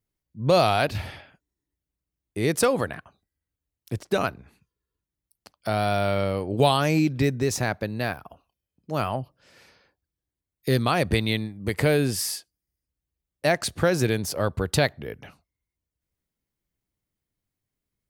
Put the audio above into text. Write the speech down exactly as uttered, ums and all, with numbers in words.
But it's over now. It's done. Uh, why did this happen now? Well, in my opinion, because ex-presidents are protected.